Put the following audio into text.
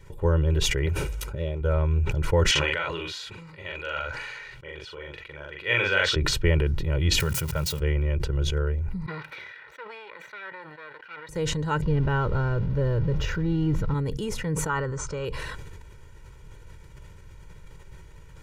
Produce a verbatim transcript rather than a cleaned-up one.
bookworm industry, and um, unfortunately got loose and uh, made its way into Connecticut, and has actually expanded, you know, eastward through Pennsylvania into Missouri. Mm-hmm. So we started the, the conversation talking about uh, the the trees on the eastern side of the state.